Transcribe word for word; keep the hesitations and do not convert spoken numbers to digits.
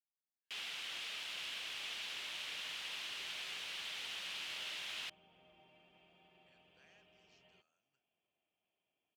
And that is done.